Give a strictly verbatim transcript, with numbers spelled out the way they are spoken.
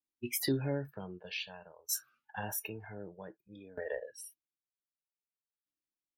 speaks to her from the shadows, asking her what year it is.